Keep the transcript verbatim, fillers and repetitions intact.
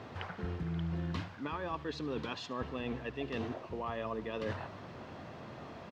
Maui offers some of the best snorkeling, I think, in Hawaii altogether.